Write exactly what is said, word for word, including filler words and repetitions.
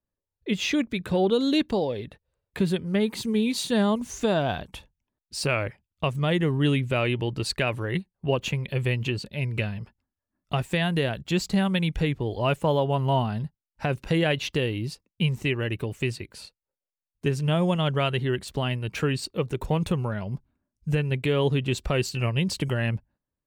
It should be called a lipoid, because it makes me sound fat. So, I've made a really valuable discovery watching Avengers Endgame. I found out just how many people I follow online have P H Ds in theoretical physics. There's no one I'd rather hear explain the truths of the quantum realm than the girl who just posted on Instagram,